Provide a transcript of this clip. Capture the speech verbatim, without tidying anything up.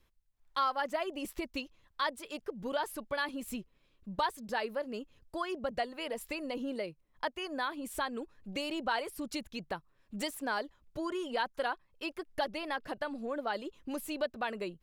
ਆਵਾਜਾਈ ਦੀ ਸਥਿਤੀ ਅੱਜ ਇੱਕ ਬੁਰਾ ਸੁਪਨਾ ਹੀ ਸੀ। ਬੱਸ ਡਰਾਈਵਰ ਨੇ ਕੋਈ ਬਦਲਵੇਂ ਰਸਤੇ ਨਹੀਂ ਲਏ ਅਤੇ ਨਾ ਹੀ ਸਾਨੂੰ ਦੇਰੀ ਬਾਰੇ ਸੂਚਿਤ ਕੀਤਾ, ਜਿਸ ਨਾਲ ਪੂਰੀ ਯਾਤਰਾ ਇੱਕ ਕਦੇ ਨਾ ਖ਼ਤਮ ਹੋਣ ਵਾਲੀ ਮੁਸੀਬਤ ਬਣ ਗਈ।